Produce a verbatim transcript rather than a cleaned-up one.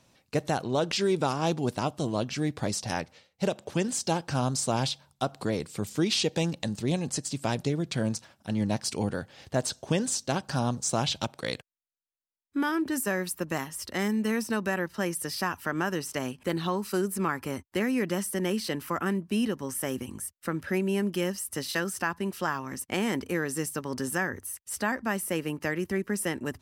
Get that luxury vibe without the luxury price tag. Hit up quince.com slash upgrade for free shipping and three sixty-five day returns on your next order. That's quince.com slash upgrade. Mom deserves the best, and there's no better place to shop for Mother's Day than Whole Foods Market. They're your destination for unbeatable savings, from premium gifts to show-stopping flowers and irresistible desserts. Start by saving thirty-three percent with